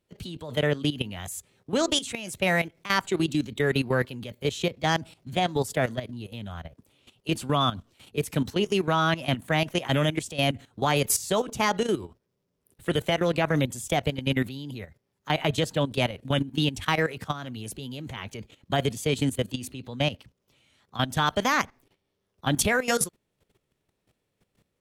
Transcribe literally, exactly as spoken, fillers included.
the people that are leading us. We'll be transparent after we do the dirty work and get this shit done. Then we'll start letting you in on it. It's wrong. It's completely wrong. And frankly, I don't understand why it's so taboo for the federal government to step in and intervene here. I, I just don't get it when the entire economy is being impacted by the decisions that these people make. On top of that, Ontario's